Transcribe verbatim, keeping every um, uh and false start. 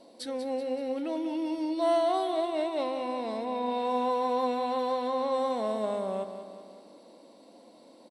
رسول الله